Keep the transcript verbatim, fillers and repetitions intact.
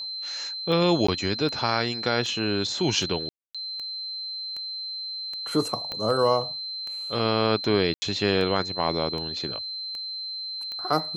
呃，我觉得它应该是素食动物。吃草的是吧？呃，对，这些乱七八糟的东西的。啊，